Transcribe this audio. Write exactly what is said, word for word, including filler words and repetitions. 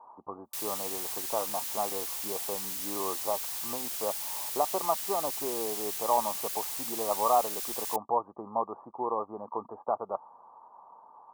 di posizione del segretario nazionale del C S M U Zach Smith. L'affermazione che però non sia possibile lavorare le pietre composite in modo sicuro viene contestata da